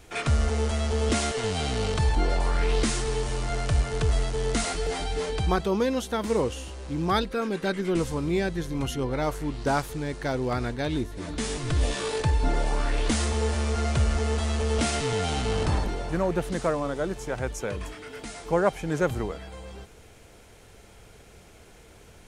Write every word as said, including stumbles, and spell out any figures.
Ματωμένος σταυρός. Η Μάλτα μετά τη δολοφονία της δημοσιογράφου Ντάφνε Καρουάνα Γκαλίθια. You know, Daphne Caruana Galizia had said, corruption is everywhere.